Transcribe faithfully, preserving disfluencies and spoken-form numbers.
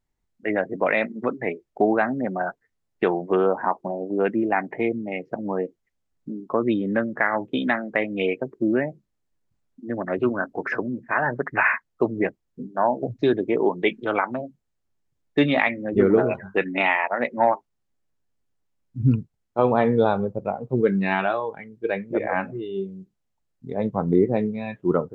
Bây giờ thì bọn em vẫn phải cố gắng để mà kiểu vừa học này vừa đi làm thêm này, xong rồi ừ, có gì nâng cao kỹ năng tay nghề các thứ ấy. Nhưng mà nói chung là cuộc sống thì khá là vất vả, công việc nó cũng chưa được cái ổn định cho lắm ấy. Tuy nhiên anh nói Nhiều chung là lúc làm là gần nhà nó lại ngon. không, anh làm thì thật ra cũng không gần nhà đâu, anh cứ đánh dự Dạ án vâng. thì, thì anh quản lý thì anh à, chủ động